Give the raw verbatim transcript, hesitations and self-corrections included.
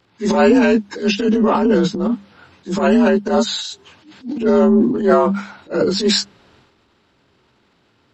die Freiheit steht über alles, ne? Die Freiheit, dass ähm, ja äh, sich